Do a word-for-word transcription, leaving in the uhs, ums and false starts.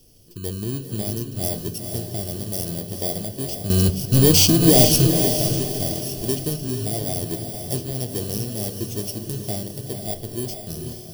The movement of the as one of the main methods of the